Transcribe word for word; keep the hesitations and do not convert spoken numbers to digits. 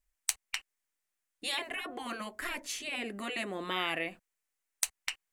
Yiend rabolo kaachiel golemo mare.